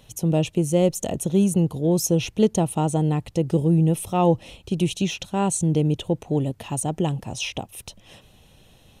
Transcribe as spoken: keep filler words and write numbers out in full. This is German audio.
Zum Beispiel selbst als riesengroße, splitterfasernackte, grüne Frau, die durch die Straßen der Metropole Casablancas stapft.